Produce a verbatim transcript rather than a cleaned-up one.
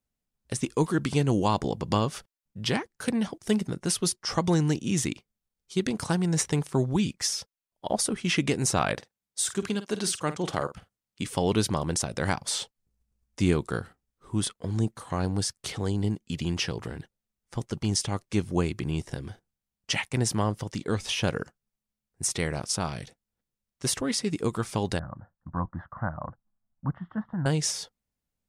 As the ogre began to wobble up above, Jack couldn't help thinking that this was troublingly easy. He had been climbing this thing for weeks. Also, he should get inside. Scooping up the disgruntled harp, he followed his mom inside their house. The ogre, whose only crime was killing and eating children, felt the beanstalk give way beneath him. Jack and his mom felt the earth shudder and stared outside. The stories say the ogre fell down and broke his crown, which is just a nice,